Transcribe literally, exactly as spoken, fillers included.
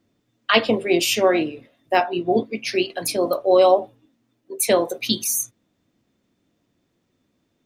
I can reassure you that we won't retreat until the oil, until the peace.